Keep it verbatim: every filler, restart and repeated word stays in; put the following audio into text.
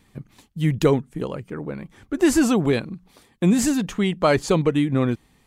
You don't feel like you're winning. But this is a win. And this is a tweet by somebody known as